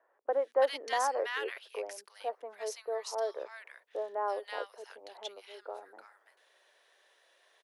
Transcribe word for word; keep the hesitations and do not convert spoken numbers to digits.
But it doesn't, but it doesn't matter, matter, he exclaimed, pressing, pressing her still, her still harder, harder, though now without touching the hem of her garment.